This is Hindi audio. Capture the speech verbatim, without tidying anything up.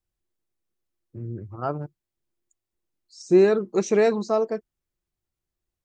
हम्म, हाँ भाई। शेर श्रेया घोषाल का